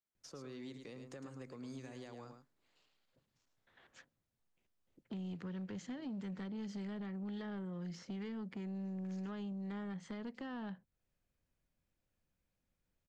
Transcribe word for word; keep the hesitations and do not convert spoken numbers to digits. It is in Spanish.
sobrevivir en temas de comida y agua? Eh, por empezar, intentaría llegar a algún lado y si veo que no hay nada cerca,